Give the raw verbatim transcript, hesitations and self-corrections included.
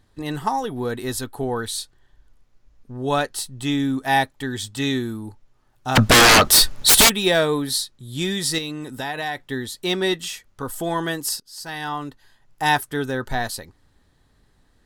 in Hollywood is, of course, what do actors do about studios using that actor's image, performance, sound after their passing?